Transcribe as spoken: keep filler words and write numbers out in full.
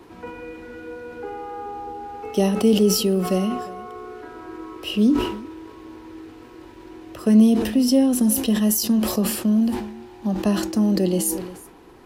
Gardez les yeux ouverts, puis prenez plusieurs inspirations profondes en partant de l'esprit.